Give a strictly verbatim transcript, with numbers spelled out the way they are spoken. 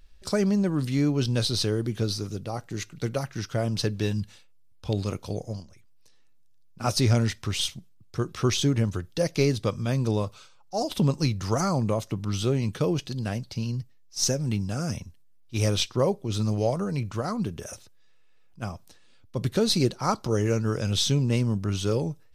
claiming the review was necessary because of the doctor's, the doctor's crimes had been political only. Nazi hunters pers- per- pursued him for decades, but Mengele ultimately drowned off the Brazilian coast in nineteen seventy-nine. He had a stroke, was in the water, and he drowned to death. Now, but because he had operated under an assumed name in Brazil,